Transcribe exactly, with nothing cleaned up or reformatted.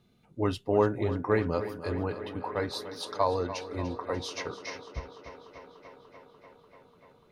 was born in Greymouth and went to Christ's College in Christchurch.